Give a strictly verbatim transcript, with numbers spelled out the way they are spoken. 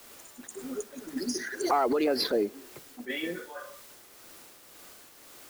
Alright, what do you have to say?